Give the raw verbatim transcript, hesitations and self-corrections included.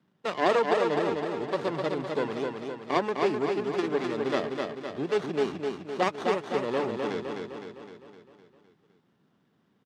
ఆరోపణలను ఉపసంహరించుకోమని ఆమెపై ఒత్తిడి చేయబడినందున దుదశిని సాక్ష్యరక్షణలో ఉంచలేదు.